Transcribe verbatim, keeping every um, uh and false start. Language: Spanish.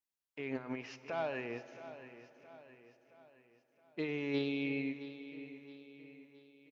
en amistades, eh,